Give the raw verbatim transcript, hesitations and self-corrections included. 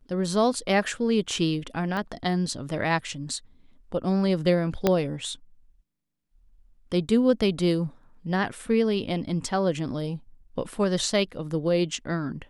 The results actually achieved are not the ends of their actions, but only of their employers. They do what they do, not freely and intelligently, but for the sake of the wage earned.